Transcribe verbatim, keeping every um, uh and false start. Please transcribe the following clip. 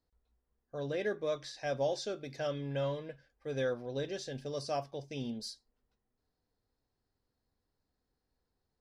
Her later books have also become known for their religious and philosophical themes.